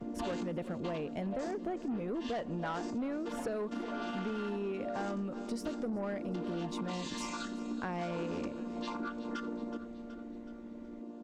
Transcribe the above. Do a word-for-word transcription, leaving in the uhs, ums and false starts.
work in a different way, and they're like new but not new, so the um just like the more engagement I